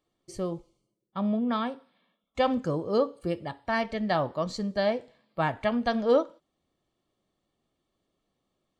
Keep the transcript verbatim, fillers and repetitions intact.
Giêsu. Ông muốn nói, trong Cựu Ước, việc đặt tay trên đầu con sinh tế, và trong Tân Ước,